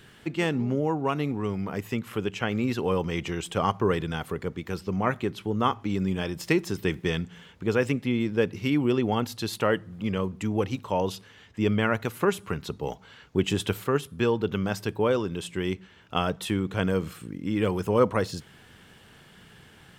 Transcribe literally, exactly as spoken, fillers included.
Again, more running room, I think, for the Chinese oil majors to operate in Africa, because the markets will not be in the United States as they've been, because I think the, that he really wants to start, you know, do what he calls the America First principle, which is to first build a domestic oil industry uh, to kind of, you know, with oil prices